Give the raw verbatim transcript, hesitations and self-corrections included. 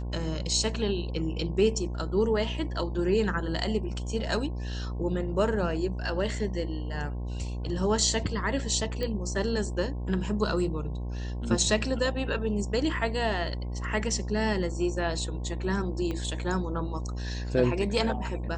آه، الشكل ال- ال- البيت يبقى دور واحد او دورين على الاقل بالكتير قوي، ومن بره يبقى واخد ال- اللي هو الشكل، عارف الشكل المثلث ده انا بحبه قوي برضو. مم. فالشكل ده بيبقى بالنسبه لي حاجه حاجه شكلها لذيذه، ش- شكلها نظيف، شكلها منمق، فالحاجات فهمتك. دي انا بحبها.